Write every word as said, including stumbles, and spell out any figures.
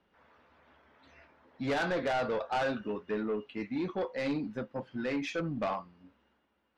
Y ha negado algo de lo que dijo en The Population Bomb.